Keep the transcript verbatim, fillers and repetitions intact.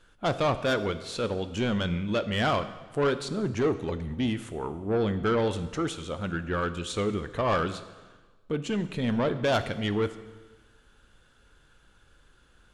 I thought that would settle Jim and let me out, for it's no joke lugging beef or rolling barrels and tierces a hundred yards or so to the cars. But Jim came right back at me with,